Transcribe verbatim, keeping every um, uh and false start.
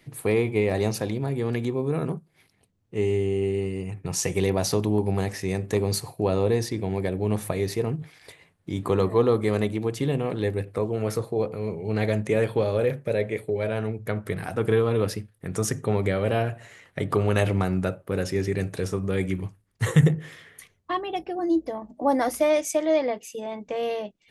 fue que Alianza Lima, que es un equipo pro, ¿no? Eh, no sé qué le pasó, tuvo como un accidente con sus jugadores y como que algunos fallecieron. Y Colo-Colo, que es un equipo chileno, le prestó como esos jugua- una cantidad de jugadores para que jugaran un campeonato, creo, algo así. Entonces como que ahora hay como una hermandad, por así decir, entre esos dos equipos. Ah, mira qué bonito. Bueno, sé, sé lo del accidente